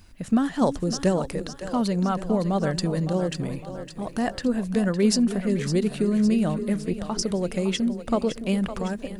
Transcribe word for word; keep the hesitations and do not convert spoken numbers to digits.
If my health was delicate, causing my poor mother to indulge me, ought that to have been a reason for his ridiculing me on every possible occasion, public and private?